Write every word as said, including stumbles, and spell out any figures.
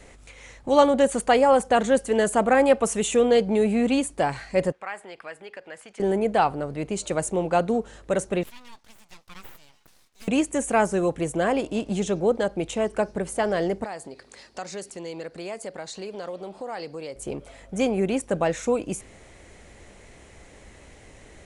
В Улан-Удэ состоялось торжественное собрание, посвященное Дню юриста. Этот праздник возник относительно недавно, в две тысячи восьмом году, по распоряжению президента России. Юристы сразу его признали и ежегодно отмечают как профессиональный праздник. Торжественные мероприятия прошли в Народном хурале Бурятии. День юриста – большой и